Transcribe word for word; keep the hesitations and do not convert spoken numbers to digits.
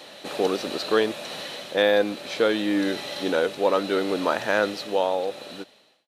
corners of the screen and show you, you know, what I'm doing with my hands while